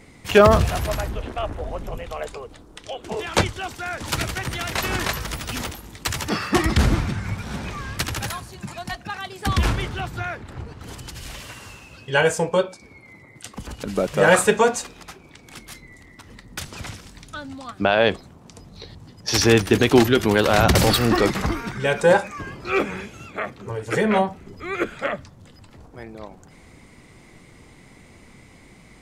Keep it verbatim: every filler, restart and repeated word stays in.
Tiens. Ça pas mal de chemin pour retourner dans la zone. On se pose. Termine le feu. Je me fais tirer dessus. Balance une grenade paralysante. Termine le feu. Il arrête son pote. Le bâtard. Il arrête ses potes. Un de moins. Bah ouais. C'est des mecs au club, donc ah, attention au top. Il est à terre. Non mais vraiment. Mais non.